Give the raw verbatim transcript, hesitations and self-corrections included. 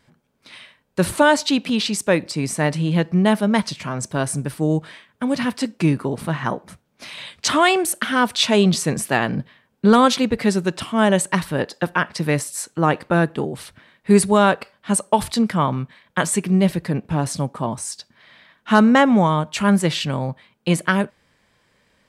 The first G P she spoke to said he had never met a trans person before and would have to Google for help. Times have changed since then, largely because of the tireless effort of activists like Bergdorf, whose work has often come at significant personal cost. Her memoir, Transitional, is out